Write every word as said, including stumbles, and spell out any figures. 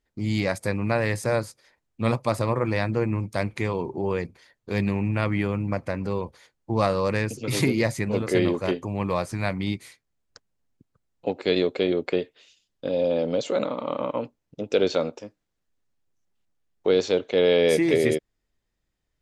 y hasta en una de esas nos las pasamos roleando en un tanque o, o en, en un avión matando jugadores y Ok, haciéndolos ok, enojar como lo hacen a mí. ok, ok, ok. Eh, me suena interesante. Puede ser que Sí, sí, te